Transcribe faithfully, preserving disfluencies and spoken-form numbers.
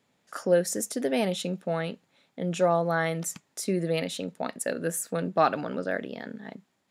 closest to the vanishing point and draw lines to the vanishing point. So this one, bottom one, was already in. I